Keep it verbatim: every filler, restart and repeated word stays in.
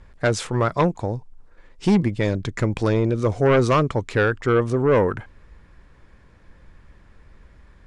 As for my uncle, he began to complain of the horizontal character of the road.